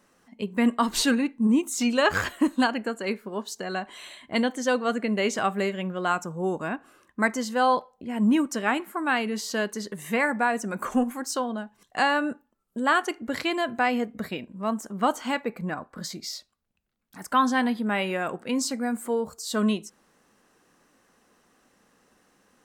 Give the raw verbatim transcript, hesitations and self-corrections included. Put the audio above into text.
Ik ben absoluut niet zielig, laat ik dat even vooropstellen. En dat is ook wat ik in deze aflevering wil laten horen. Maar het is wel ja, nieuw terrein voor mij, dus uh, het is ver buiten mijn comfortzone. Um, laat ik beginnen bij het begin, want wat heb ik nou precies? Het kan zijn dat je mij uh, op Instagram volgt, zo niet.